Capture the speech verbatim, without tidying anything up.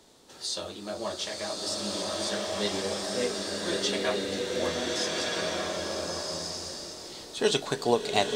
So you might want to check out this video. We're going to check out the coordinates. So here's a quick look at